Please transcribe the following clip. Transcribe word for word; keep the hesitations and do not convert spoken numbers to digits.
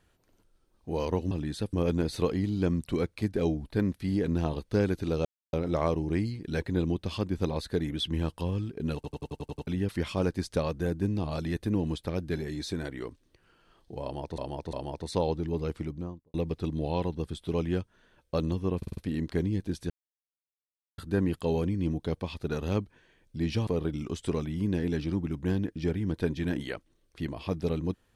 ورغم لسفما أن إسرائيل لم تؤكد أو تنفي أنها اغتالت العاروري، لكن المتحدث العسكري باسمها قال إن القضية في حالة استعداد عالية ومستعدة لأي سيناريو. ومع تصاعد الوضع في لبنان، طلبت المعارضة في استراليا النظر في إمكانية استخدام قوانين مكافحة الإرهاب لجعل الأستراليين إلى جنوب لبنان جريمة جنائية، فيما حذر المد